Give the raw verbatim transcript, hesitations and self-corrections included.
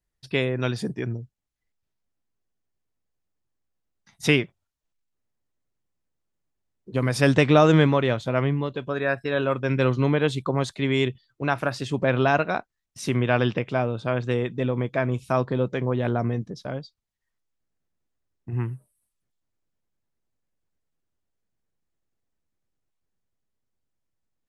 Es que no les entiendo. Sí, yo me sé el teclado de memoria, o sea, ahora mismo te podría decir el orden de los números y cómo escribir una frase súper larga sin mirar el teclado, ¿sabes? De, de lo mecanizado que lo tengo ya en la mente, ¿sabes? Ujú.